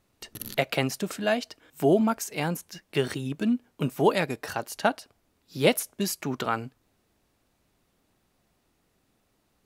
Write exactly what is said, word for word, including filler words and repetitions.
Erkennst du vielleicht, wo Max Ernst gerieben und wo er gekratzt hat? Jetzt bist du dran.